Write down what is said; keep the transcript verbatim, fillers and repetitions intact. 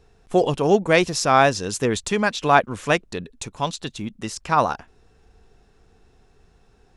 For at all greater sizes there is too much light reflected to constitute this color.